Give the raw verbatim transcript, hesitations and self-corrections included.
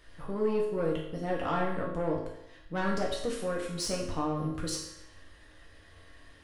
wholly of wood, without iron or bolt, wound up to the fort from Saint Paul in pres-